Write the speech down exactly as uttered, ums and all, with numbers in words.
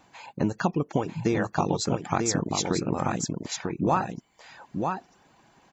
And the coupler point there follows an approximately straight line. Why? Why?